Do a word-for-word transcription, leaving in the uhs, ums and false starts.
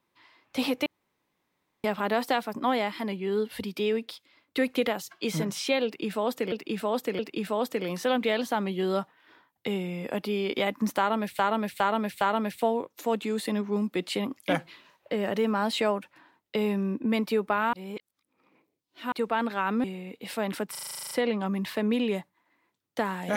Det, det herfra. Det er også derfor, når ja, han er jøde, fordi det er jo ikke det, er jo ikke det der er essentielt i forestillet i forestillet i forestillingen, selvom de alle sammen er jøder. Øh, og det ja, den starter med starter med starter med starter med four, four Jews in a room, bitching. Ja. Øh, og det er meget sjovt. Øh, men det er jo bare øh, det er jo bare en ramme øh, for en fortælling om en familie, der ja.